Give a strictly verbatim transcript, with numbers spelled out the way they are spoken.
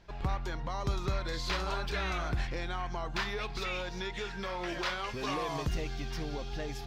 Popping ballers of that Sean John, and all my real blood niggas know where I'm from. But let me take you to a place